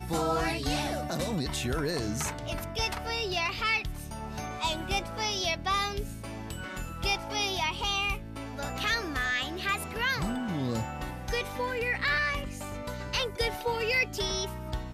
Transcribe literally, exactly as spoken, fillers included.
For you. Oh, it sure is. It's good for your heart and good for your bones. Good for your hair. Look how mine has grown. Ooh. Good for your eyes and good for your teeth.